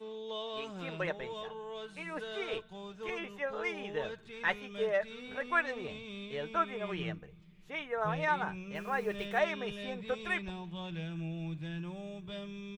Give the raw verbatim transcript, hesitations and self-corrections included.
И кем бы я pensado? Pero usted, que es el líder. Así que, recuerden bien, el dos de noviembre, seis de la mañana, en Radio T K M ciento tres.